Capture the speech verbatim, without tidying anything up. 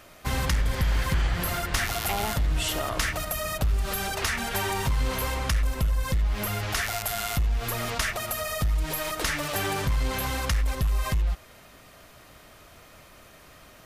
Shop.